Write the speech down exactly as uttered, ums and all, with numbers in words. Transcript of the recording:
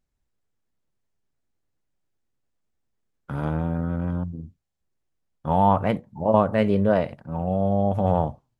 อ่าอ๋อได้โอ้ได้ดินด้วยโอ้